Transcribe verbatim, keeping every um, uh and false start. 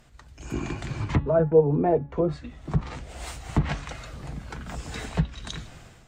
Life of a Mac, pussy.